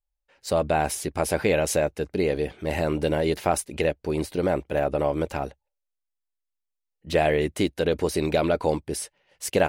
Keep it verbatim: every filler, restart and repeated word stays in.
sa Bass i passagerarsätet bredvid med händerna i ett fast grepp på instrumentbrädan av metall. Jerry tittade på sin gamla kompis, skrattade